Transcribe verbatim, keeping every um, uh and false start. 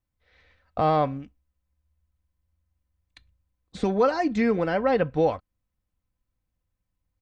Um, so what I do when I write a book